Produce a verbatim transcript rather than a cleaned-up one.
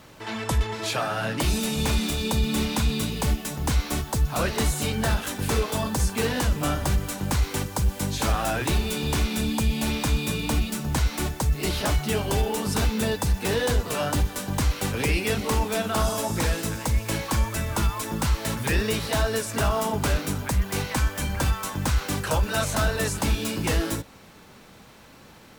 Charlie, heute ist die Nacht für uns gemacht. Charlie, ich hab dir Rosen mitgebracht. Regenbogenaugen, will ich alles glauben. Komm, lass alles liegen.